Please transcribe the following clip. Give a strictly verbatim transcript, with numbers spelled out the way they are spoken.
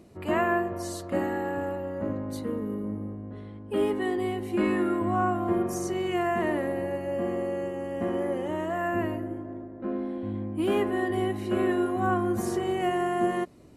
get scared too, even if you won't see it, even if you won't see it.